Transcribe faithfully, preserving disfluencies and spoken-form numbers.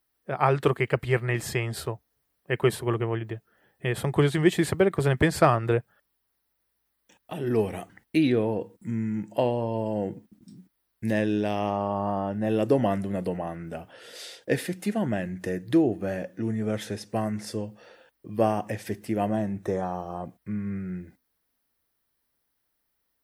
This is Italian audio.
altro che capirne il senso. È questo quello che voglio dire. E sono curioso invece di sapere cosa ne pensa Andre. Allora, io mh, ho nella, nella domanda una domanda. Effettivamente, dove l'universo espanso va effettivamente a... Mh,